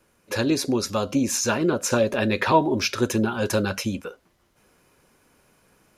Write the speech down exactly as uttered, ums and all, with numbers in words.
Kapitalismus war dies seinerzeit eine kaum umstrittene Alternative.